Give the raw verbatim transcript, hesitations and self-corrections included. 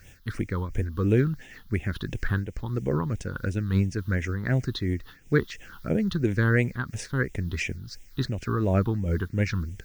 If we go up in a balloon, we have to depend upon the barometer as a means of measuring altitude, which, owing to the varying atmospheric conditions, is not a reliable mode of measurement.